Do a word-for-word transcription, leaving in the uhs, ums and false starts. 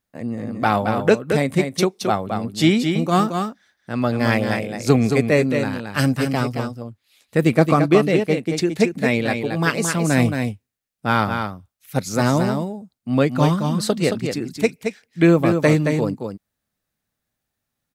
Bảo Đức hay Thích Trúc, Bảo Trí cũng có, mà ngài lại dùng cái tên là An Thế Cao thôi. Thế thì các con biết đấy, cái, cái chữ Thích này là cũng mãi sau này à, Phật giáo mới có xuất hiện cái chữ Thích đưa vào tên của